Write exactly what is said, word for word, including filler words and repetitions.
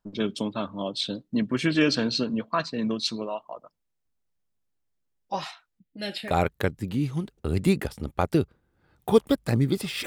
这个中餐很好吃。你不去这些城市，你花钱你都吃不到好的。哇，那确 کارکردگی ہُنٛد عٲدی گژھنہٕ پتہٕ کھوت مےٚ تمہِ وِزِ